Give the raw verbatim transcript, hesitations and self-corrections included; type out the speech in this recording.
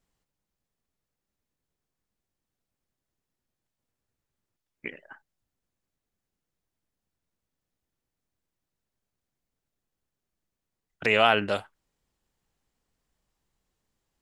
Rivaldo.